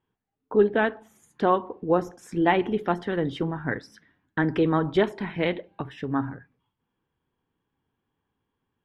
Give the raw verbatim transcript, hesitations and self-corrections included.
Coulthard's stop was slightly faster than Schumacher's, and came out just ahead of Schumacher.